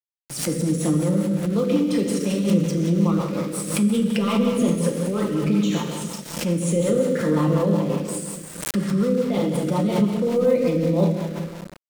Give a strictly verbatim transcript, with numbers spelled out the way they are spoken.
Smithsonian, looking to expand into new markets and need guidance and support you can trust. Consider Collateral Lights, a group that has done it before in multiple